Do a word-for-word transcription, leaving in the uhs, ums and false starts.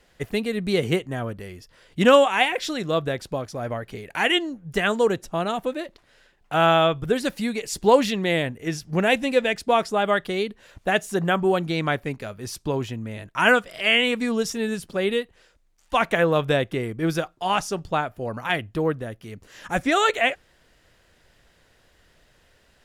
I think it'd be a hit nowadays. You know, I actually loved Xbox Live Arcade. I didn't download a ton off of it, uh, but there's a few. Explosion Man is, when I think of Xbox Live Arcade, that's the number one game I think of, is Explosion Man. I don't know if any of you listening to this played it. Fuck, I love that game. It was an awesome platformer. I adored that game. I feel like I...